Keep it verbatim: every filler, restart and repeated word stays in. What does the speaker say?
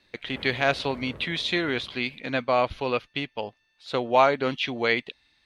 likely to hassle me too seriously in a bar full of people, so why don't you wait